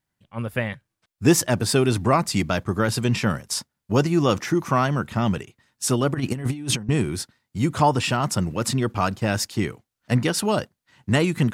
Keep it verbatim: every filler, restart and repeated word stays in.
on The Fan. This episode is brought to you by Progressive Insurance. Whether you love true crime or comedy, celebrity interviews or news, you call the shots on what's in your podcast queue. And guess what? Now you can